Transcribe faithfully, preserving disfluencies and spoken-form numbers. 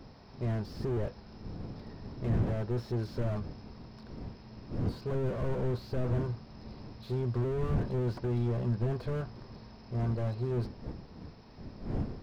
and see it. And uh, this is uh, Slayer zero zero seven. G. Bloor is the uh, inventor, and uh, he is